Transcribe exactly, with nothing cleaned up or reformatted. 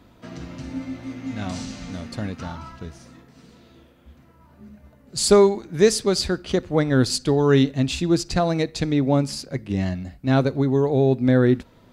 No, no, turn it down, please. So this was her Kip Winger story, and she was telling it to me once again, now that we were old married